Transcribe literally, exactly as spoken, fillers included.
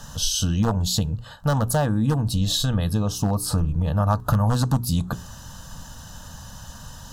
实用性。那么在于用即释美这个说辞里面，那它可能会是不及格。